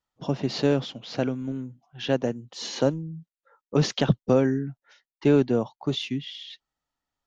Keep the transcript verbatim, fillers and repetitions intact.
Professeurs sont Salomon Jadassohn, Oskar Paul, Theodor Causius